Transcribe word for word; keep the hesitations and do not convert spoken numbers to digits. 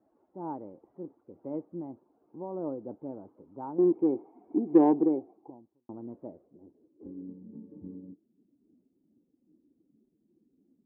Stare srpske pesme, voleo je da peva sevdalinke i dobre komponovane pesme.